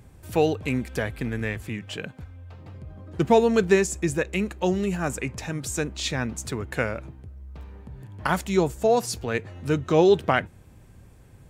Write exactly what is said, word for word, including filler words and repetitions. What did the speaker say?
full ink deck in the near future. The problem with this is that ink only has a ten percent chance to occur. After your fourth split, the gold back